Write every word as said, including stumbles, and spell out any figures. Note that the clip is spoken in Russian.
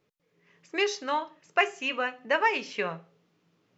Смешно, спасибо, давай еще.